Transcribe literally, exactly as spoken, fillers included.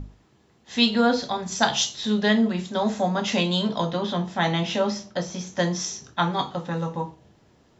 Figures on such students with no formal training or those on financial assistance are not available